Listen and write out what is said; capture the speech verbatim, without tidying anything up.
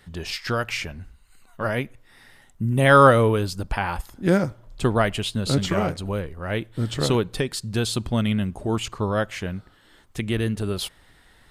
destruction, right? Narrow is the path yeah. to righteousness That's in God's right. way, right? That's right. So it takes disciplining and course correction to get into this